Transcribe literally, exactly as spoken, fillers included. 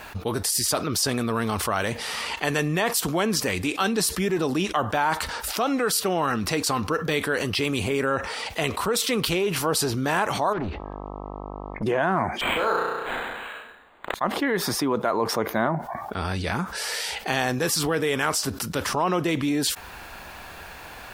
We'll get to see Satnam Singh in the ring on Friday. And then next Wednesday, the Undisputed Elite are back. Thunderstorm takes on Britt Baker and Jamie Hayter. And Christian Cage versus Matt Hardy. Yeah. Sure. I'm curious to see what that looks like now. Uh, yeah. And this is where they announced the, the Toronto debuts.